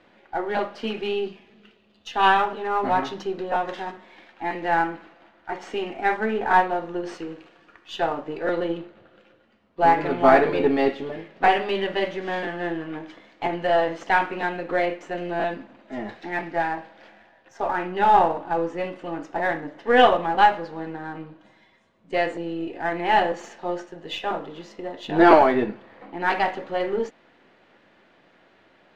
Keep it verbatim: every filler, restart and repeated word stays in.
a real T V child, you know, mm-hmm. watching T V all the time. And um, I've seen every I Love Lucy show, the early black and white. Vitamin and Vegemin. Vitamin and Vegemin, and, and the Stomping on the Grapes, and the yeah. and uh, so I know I was influenced by her. And the thrill of my life was when um, Desi Arnaz hosted the show. Did you see that show? No, I didn't. And I got to play Lucy.